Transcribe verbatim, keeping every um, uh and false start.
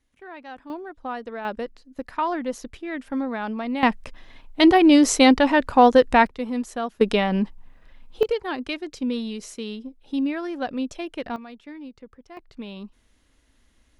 After I got home, replied the rabbit, the collar disappeared from around my neck, and I knew Santa had called it back to himself again. He did not give it to me, you see. He merely let me take it on my journey to protect me.